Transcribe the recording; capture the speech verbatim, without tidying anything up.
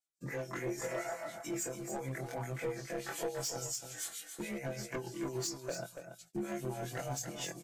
That is a point to communicate forces. We have to use the manual translation.